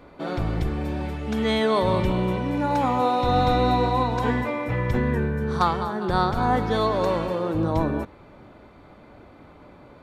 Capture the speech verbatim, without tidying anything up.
내 엄마 하나 줘